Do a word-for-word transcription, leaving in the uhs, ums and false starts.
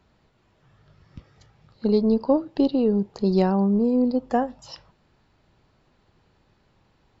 ледниковый период я умею летать